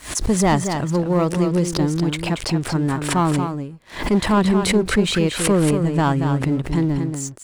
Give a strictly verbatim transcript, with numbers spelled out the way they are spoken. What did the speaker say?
possessed of a worldly wisdom which kept him from that folly, and taught him to appreciate fully the value of independence.